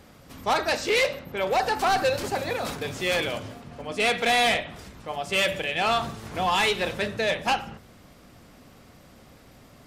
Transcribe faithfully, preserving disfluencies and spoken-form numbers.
Fuck that shit. Pero what the fuck, ¿de dónde salieron? Del cielo. Como siempre. Como siempre, ¿no? No hay de repente. ¡Ah!